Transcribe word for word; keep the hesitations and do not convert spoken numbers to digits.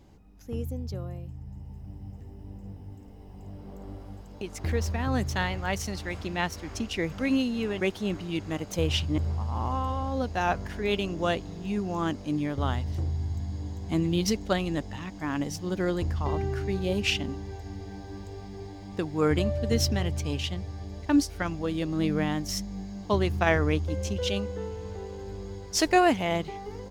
Please enjoy. It's Chris Valentine, licensed Reiki Master Teacher, bringing you a Reiki-imbued meditation all about creating what you want in your life. And the music playing in the background is literally called Creation. The wording for this meditation comes from William Lee Rand's Holy Fire Reiki teaching. So go ahead